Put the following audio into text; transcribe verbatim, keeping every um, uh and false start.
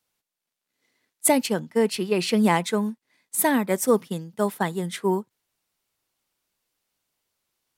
在整个职业生涯中，萨尔的作品都反映出